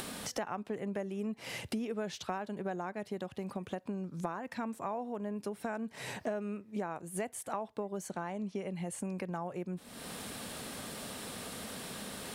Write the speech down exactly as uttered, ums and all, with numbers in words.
der Ampel in Berlin, die überstrahlt und überlagert jedoch den kompletten Wahlkampf auch. Und insofern ähm, ja, setzt auch Boris Rhein hier in Hessen genau eben